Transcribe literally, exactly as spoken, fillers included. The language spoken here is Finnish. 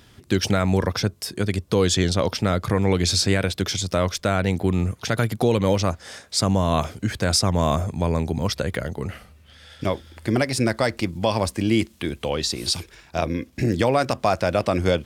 Liittyykö nämä murrokset jotenkin toisiinsa? Onko nämä kronologisessa järjestyksessä tai onko tämä niin kuin, onko nämä kaikki kolme osa samaa, yhtä ja samaa vallankumousta ikään kuin? No kyllä mä näkisin, että nämä kaikki vahvasti liittyy toisiinsa. Ähm, jollain tapaa tämä datan